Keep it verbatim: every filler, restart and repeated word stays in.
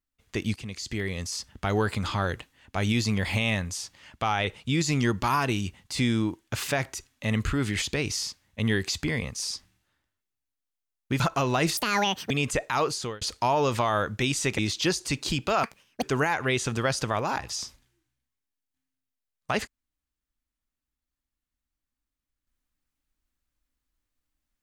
that you can experience by working hard, by using your hands, by using your body to affect and improve your space and your experience. We've a lifestyle where we need to outsource all of our basic needs just to keep up with the rat race of the rest of our lives. Life